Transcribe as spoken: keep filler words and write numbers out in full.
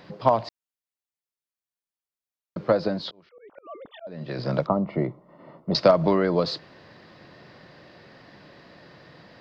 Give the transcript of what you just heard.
party the present social challenges in the country. Mister Abure was